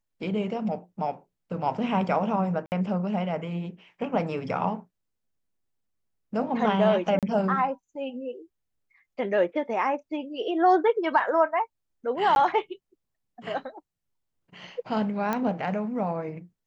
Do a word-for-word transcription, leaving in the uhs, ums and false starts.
chỉ đi tới một một từ một tới hai chỗ thôi, và Tem Thư có thể là đi rất là nhiều chỗ, đúng không Thần đời Tem Thư? Ai suy nghĩ Thần đời chưa thấy ai suy nghĩ logic như bạn luôn đấy. Đúng rồi. Hên quá, mình đã đúng rồi.